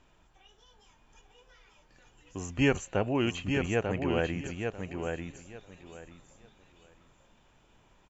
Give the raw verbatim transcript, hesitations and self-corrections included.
сбер с тобой очень приятно говорить